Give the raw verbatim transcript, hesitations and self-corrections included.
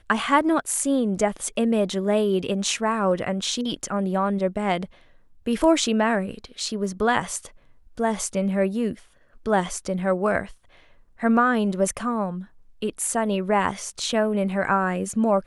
I had not seen death's image laid in shroud and sheet on yonder bed. Before she married, she was blessed, blessed in her youth, blessed in her worth. Her mind was calm, its sunny rest shone in her eyes more